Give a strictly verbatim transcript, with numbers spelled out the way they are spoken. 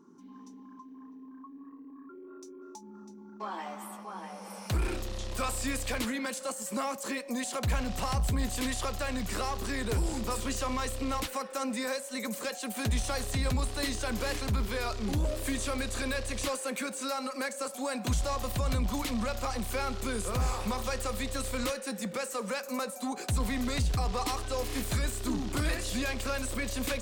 Das hier ist kein Rematch, das ist Nachtreten. Ich schreib keine Parts, Mädchen, ich schreib deine Grabrede. Was mich am meisten abfuckt an die hässlichen Frettchen. Für die Scheiße hier musste ich ein Battle bewerten. Feature mit Renetic, schloss dein Kürzel an und merkst, dass du ein Buchstabe von einem guten Rapper entfernt bist. Mach weiter Videos für Leute, die besser rappen als du, so wie mich, aber achte auf die Frist, du Bitch. Wie ein kleines Mädchen fängst